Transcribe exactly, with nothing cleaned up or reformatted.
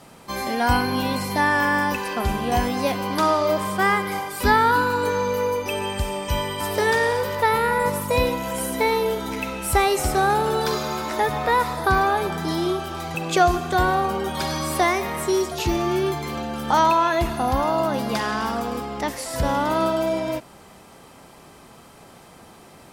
浪與沙同樣亦無法數，想把星星細數，卻不可以做到。想知主愛可有得數。